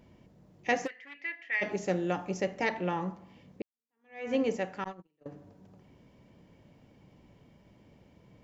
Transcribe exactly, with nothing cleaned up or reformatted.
As the Twitter thread is a, lo- is a tad long, we are summarizing his account below.